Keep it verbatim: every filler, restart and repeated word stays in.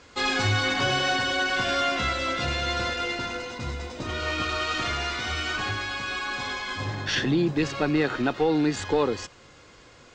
Шли без помех на полной скорости.